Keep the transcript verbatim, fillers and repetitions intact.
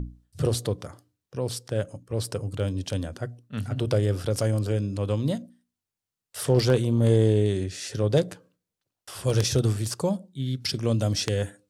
prostota, proste, proste ograniczenia, tak? Mhm. A tutaj wracając no, do mnie, tworzę im środek, tworzę środowisko i przyglądam się